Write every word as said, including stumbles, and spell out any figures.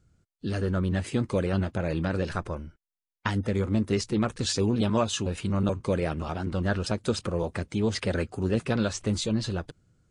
La denominación coreana para el mar del Japón. Anteriormente este martes Seúl llamó a su vecino norcoreano a abandonar los actos provocativos que recrudezcan las tensiones en la